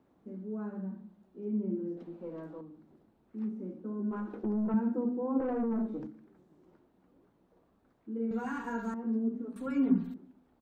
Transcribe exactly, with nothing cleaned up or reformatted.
se guarda en el refrigerador y se toma un vaso por la noche. Le va a dar mucho sueño.